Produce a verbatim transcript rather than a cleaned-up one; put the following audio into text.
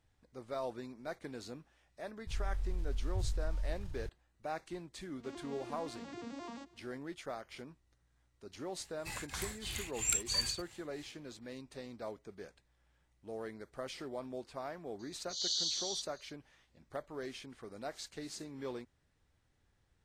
the valving mechanism and retracting the drill stem and bit back into the tool housing. During retraction, the drill stem continues to rotate and circulation is maintained out the bit. Lowering the pressure one more time will reset the control section in preparation for the next casing milling.